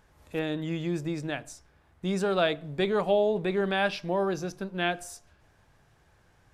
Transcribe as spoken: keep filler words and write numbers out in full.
and you use these nets. These are like bigger hole, bigger mesh, more resistant nets.